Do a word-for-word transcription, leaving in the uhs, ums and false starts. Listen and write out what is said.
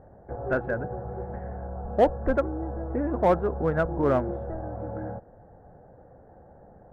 Taşladı. Hop dedim. Hozir o'ynab ko'ramiz.